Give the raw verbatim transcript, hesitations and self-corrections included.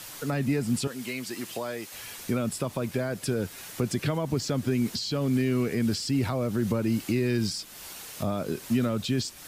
certain ideas in certain games that you play, you know, and stuff like that. To, but to come up with something so new and to see how everybody is, uh, you know, just